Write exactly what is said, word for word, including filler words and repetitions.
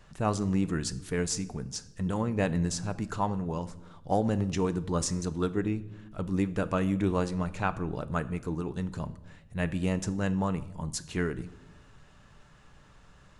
thousand livres in fair sequins, and knowing that in this happy commonwealth all men enjoy the blessings of liberty, I believed that by utilizing my capital I might make a little income, and I began to lend money on security.